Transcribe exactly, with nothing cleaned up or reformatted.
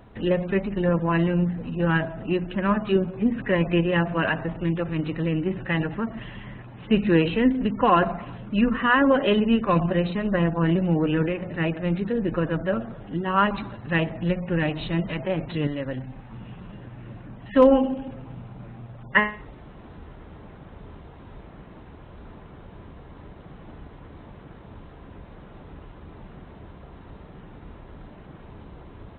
left reticular volumes, you are you cannot use this criteria for assessment of ventricle in this kind of a situations, because you have a L V compression by a volume overloaded right ventricle because of the large right left to right shunt at the atrial level. So